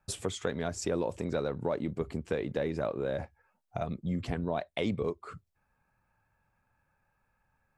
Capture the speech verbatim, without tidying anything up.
It's frustrating me. I see a lot of things out there. Write your book in thirty days out there. Um, you can write a book